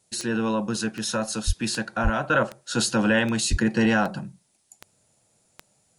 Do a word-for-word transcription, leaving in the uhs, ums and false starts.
следовало бы записаться в список ораторов, составляемый секретариатом.